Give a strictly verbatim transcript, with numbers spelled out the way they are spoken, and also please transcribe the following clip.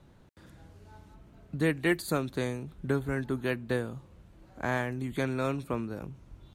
They did something different to get there, and you can learn from them.